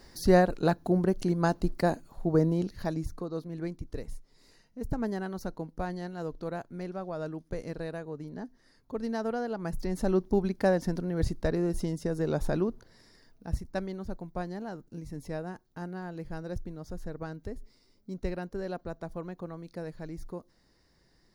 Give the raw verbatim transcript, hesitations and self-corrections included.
La Cumbre Climática Juvenil Jalisco dos mil veintitrés. Esta mañana nos acompañan la doctora Melba Guadalupe Herrera Godina, coordinadora de la Maestría en Salud Pública del Centro Universitario de Ciencias de la Salud. Así también nos acompaña la licenciada Ana Alejandra Espinosa Cervantes, integrante de la Plataforma Económica de Jalisco.